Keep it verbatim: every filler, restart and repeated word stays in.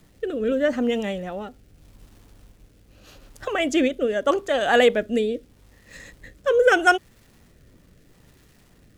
หนูไม่รู้จะทำยังไงแล้วอะทำไมชีวิตหนูจะต้องเจออะไรแบบนี้ซ้ำๆ